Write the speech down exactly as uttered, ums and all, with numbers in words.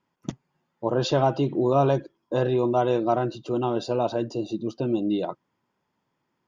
Horrexegatik udalek herri ondare garrantzitsuena bezala zaintzen zituzten mendiak.